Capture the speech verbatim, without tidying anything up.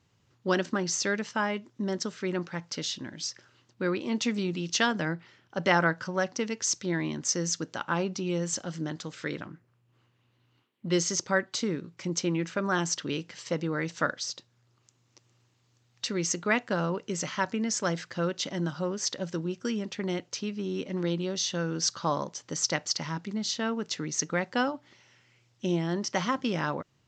one of my certified mental freedom practitioners, where we interviewed each other about our collective experiences with the ideas of mental freedom. This is part two, continued from last week, February first. Teresa Greco is a happiness life coach and the host of the weekly internet T V and radio shows called The Steps to Happiness Show with Teresa Greco and The Happy Hour